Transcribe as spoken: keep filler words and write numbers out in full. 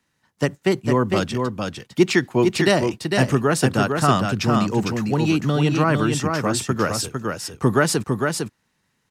that fit your budget. Your budget. Get your quote Get your today, quote today at Progressive dot com to join the over twenty-eight million drivers who trust Progressive. Progressive. Progressive. Progressive.